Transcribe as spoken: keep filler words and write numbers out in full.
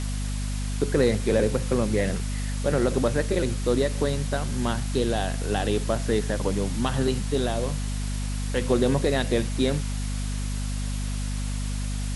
¿Tú crees que la arepa es colombiana? Bueno, lo que pasa es que la historia cuenta más que la, la arepa se desarrolló más de este lado. Recordemos que en aquel tiempo